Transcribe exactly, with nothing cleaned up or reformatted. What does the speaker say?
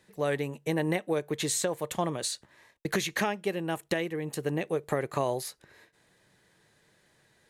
loading in a network which is self-autonomous, because you can't get enough data into the network protocols